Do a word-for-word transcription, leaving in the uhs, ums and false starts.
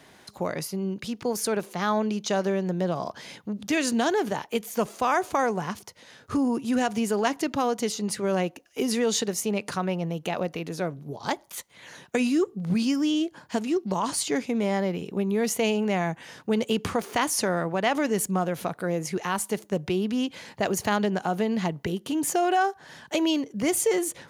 course, and people sort of found each other in the middle. There's none of that. It's the far, far left who you have these elected politicians who are like, Israel should have seen it coming and they get what they deserve. What? Are you really, have you lost your humanity when you're saying there, when a professor or whatever this motherfucker is who asked if the baby that was found in the oven had baking soda? I mean, this is